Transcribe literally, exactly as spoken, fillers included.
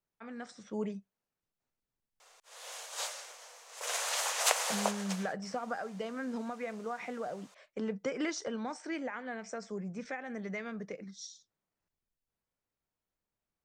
عامل نفسه سوري. إمم، لأ دي صعبة أوي، دايمًا هُم بيعملوها حلوة أوي، اللي بتقلش المصري اللي عاملة نفسها سوري، دي فعلًا اللي دايمًا بتقلش.